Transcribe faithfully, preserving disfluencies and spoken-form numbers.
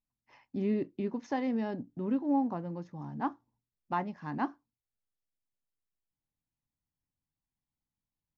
일, 일곱 살이면 놀이공원 가는 거 좋아하나? 많이 가나?